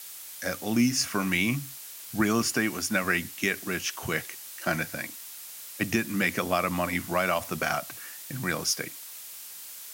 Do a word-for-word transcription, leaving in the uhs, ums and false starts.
at least for me, real estate was never a get-rich-quick kind of thing. I didn't make a lot of money right off the bat in real estate.